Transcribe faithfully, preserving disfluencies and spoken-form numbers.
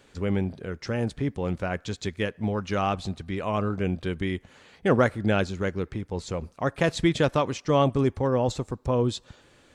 women or trans people, in fact, just to get more jobs and to be honored and to be, you know, recognized as regular people. So Arquette's speech I thought was strong. Billy Porter also for Pose.